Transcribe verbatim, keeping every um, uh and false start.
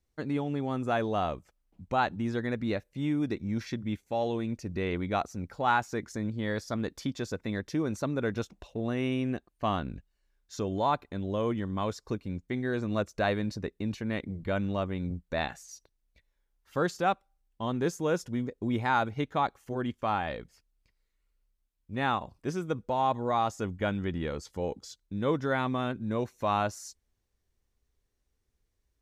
aren't the only ones I love, but these are going to be a few that you should be following today. We got some classics in here, some that teach us a thing or two, and some that are just plain fun. So lock and load your mouse-clicking fingers, and let's dive into the internet gun-loving best. First up on this list, we we have Hickok forty-five. Now, this is the Bob Ross of gun videos, folks. No drama, no fuss.